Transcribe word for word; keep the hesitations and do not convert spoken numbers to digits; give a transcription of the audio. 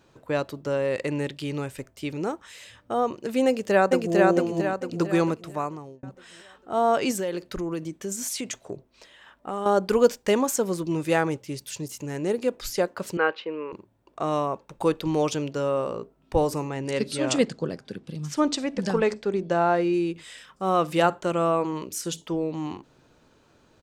която да е енергийно ефективна, а, винаги трябва да, го, трябва да, го, трябва да, да го имаме това на ум. А, и за електроуредите, за всичко. А, другата тема са възобновяемите източници на енергия по всякакъв начин, а, по който можем да ползваме енергия. Слънчевите колектори, примерно. Слънчевите да. колектори, да, и а, вятъра също.